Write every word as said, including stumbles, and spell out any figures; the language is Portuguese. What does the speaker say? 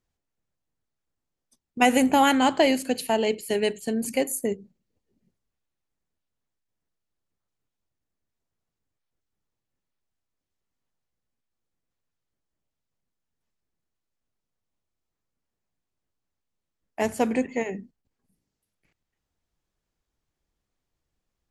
Mas então anota aí os que eu te falei pra você ver, pra você não esquecer. É sobre o quê?